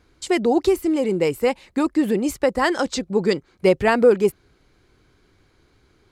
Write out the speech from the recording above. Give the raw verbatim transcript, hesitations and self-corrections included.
ve doğu kesimlerinde ise gökyüzü nispeten açık bugün. Deprem bölgesi